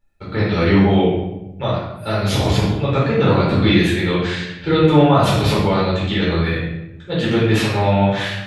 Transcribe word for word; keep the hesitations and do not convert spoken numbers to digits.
バックエンドは両方、まあ、あの、そこそこ、まあ、バックエンドの方が得意ですけど、フロントもまあ、そこそこあの、できるので、まあ、自分でその、